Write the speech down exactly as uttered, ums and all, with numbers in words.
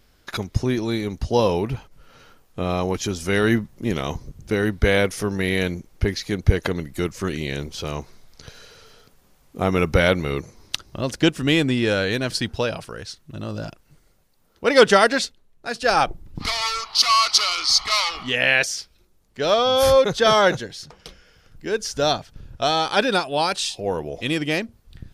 completely implode, uh, which is very, you know, very bad for me and Pigskin Pick'em and good for Ian. So I'm in a bad mood. Well, it's good for me in the uh, N F C playoff race. I know that. Way to go, Chargers. Nice job. Go, Chargers. Go. Yes. Go, Chargers. Good stuff. Uh, I did not watch Horrible. any of the game.